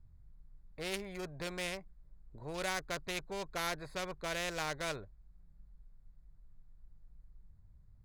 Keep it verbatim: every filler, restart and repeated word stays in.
एहि युद्धमे घोड़ा कतेको काजसभ करय लागल।